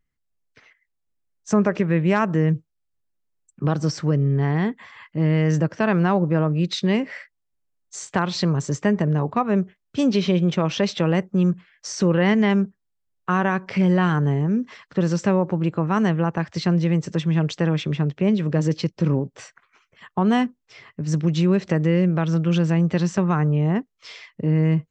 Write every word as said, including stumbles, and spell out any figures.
Są takie wywiady bardzo słynne z doktorem nauk biologicznych, starszym asystentem naukowym, pięćdziesięciosześcioletnim Surenem Arakelanem, które zostały opublikowane w latach tysiąc dziewięćset osiemdziesiąt cztery do osiemdziesiąt pięć w gazecie Trud. One wzbudziły wtedy bardzo duże zainteresowanie